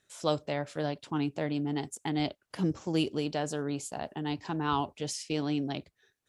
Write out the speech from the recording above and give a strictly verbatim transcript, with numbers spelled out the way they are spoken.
float there for like twenty, thirty minutes, and it completely does a reset. And I come out just feeling like